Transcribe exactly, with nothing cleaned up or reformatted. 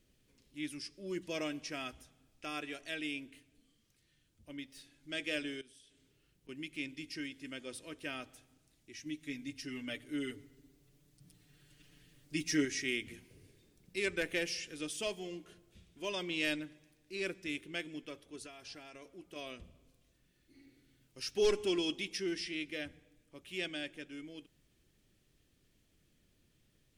Jézus új parancsát tárja elénk, amit megelőz, hogy miként dicsőíti meg az Atyát, és miként dicsül meg ő. Dicsőség. Érdekes, ez a szavunk valamilyen érték megmutatkozására utal. A sportoló dicsősége, ha kiemelkedő módon